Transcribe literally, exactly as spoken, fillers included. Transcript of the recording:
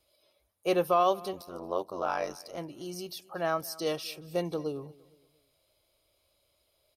It evolved into the localized and easy-to-pronounce dish vindaloo.